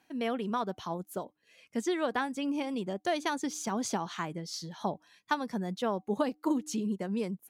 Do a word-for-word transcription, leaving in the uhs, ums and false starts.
没有礼貌的跑走。可是如果当今天你的对象是小小孩的时候，他们可能就不会顾及你的面子，